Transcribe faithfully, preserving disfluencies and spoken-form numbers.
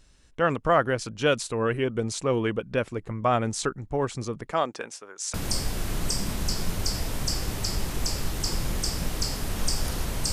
During the progress of Judd's story, he had been slowly but deftly combining certain portions of the contents of his